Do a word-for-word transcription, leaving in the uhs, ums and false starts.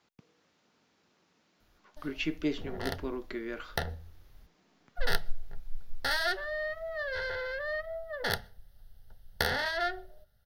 включи песню группы руки вверх.